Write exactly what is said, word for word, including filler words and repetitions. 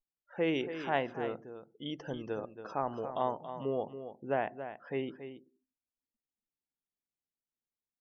嘿害的伊藤的卡姆昂莫在嘿